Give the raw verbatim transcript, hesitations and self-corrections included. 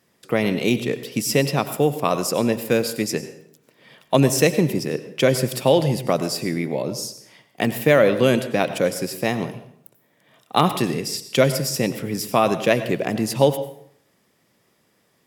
grain in Egypt, he sent our forefathers on their first visit. On the second visit, Joseph told his brothers who he was, and Pharaoh learnt about Joseph's family. After this, Joseph sent for his father Jacob and his whole